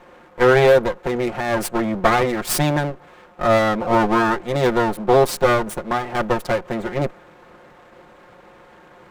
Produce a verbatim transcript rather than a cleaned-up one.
area that maybe has where you buy your semen, um, or where any of those bull studs that might have those type things, or any